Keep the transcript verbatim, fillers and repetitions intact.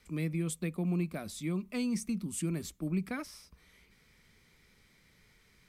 medios de comunicación e instituciones públicas.